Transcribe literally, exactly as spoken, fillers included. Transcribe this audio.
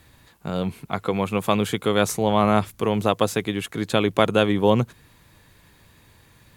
Um, ako možno fanúšikovia Slovana v prvom zápase, keď už kričali Pardaví von.